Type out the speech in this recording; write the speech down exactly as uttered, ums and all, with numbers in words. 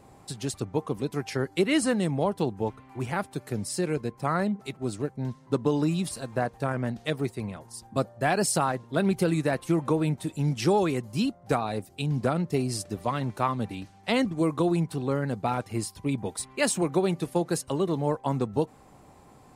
It's just a book of literature. It is an immortal book. We have to consider the time it was written, the beliefs at that time, and everything else. But that aside, let me tell you that you're going to enjoy a deep dive in Dante's Divine Comedy, and we're going to learn about his three books. Yes, we're going to focus a little more on the book